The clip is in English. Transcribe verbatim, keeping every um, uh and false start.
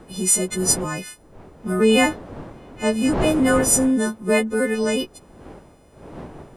he said to his wife. "Maria, have you been noticing the redbird of late?"